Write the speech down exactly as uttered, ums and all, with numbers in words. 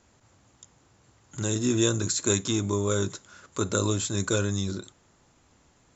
найди в яндексе какие бывают потолочные карнизы